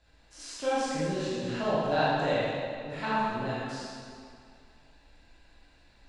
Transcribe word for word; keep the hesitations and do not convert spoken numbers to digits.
Stress conditions help that day and half the next.